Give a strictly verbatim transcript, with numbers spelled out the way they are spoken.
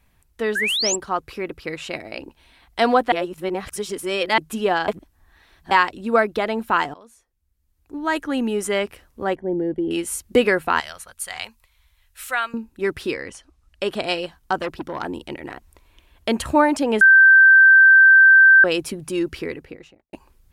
there's this thing called peer-to-peer sharing. And what that is the idea that you are getting files, likely music, likely movies, bigger files, let's say, from your peers, aka other people on the internet. And torrenting is a way to do peer-to-peer sharing.